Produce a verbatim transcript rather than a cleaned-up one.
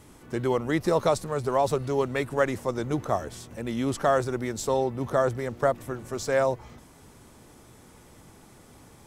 They're doing retail customers. They're also doing make ready for the new cars. Any used cars that are being sold, new cars being prepped for, for sale.